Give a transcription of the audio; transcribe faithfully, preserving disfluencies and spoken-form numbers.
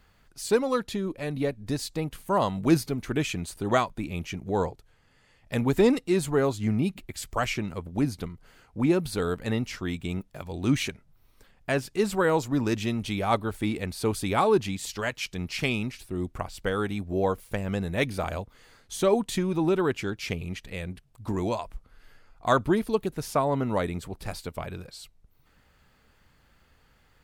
similar to and yet distinct from wisdom traditions throughout the ancient world. And within Israel's unique expression of wisdom, we observe an intriguing evolution. As Israel's religion, geography, and sociology stretched and changed through prosperity, war, famine, and exile, so too the literature changed and grew up. Our brief look at the Solomon writings will testify to this.